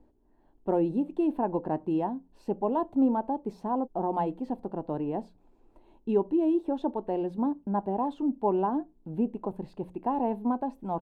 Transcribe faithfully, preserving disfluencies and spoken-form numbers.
Προηγήθηκε η Φραγκοκρατία σε πολλά τμήματα της Άλλο-Ρωμαϊκής Αυτοκρατορίας, η οποία είχε ως αποτέλεσμα να περάσουν πολλά δυτικοθρησκευτικά ρεύματα στην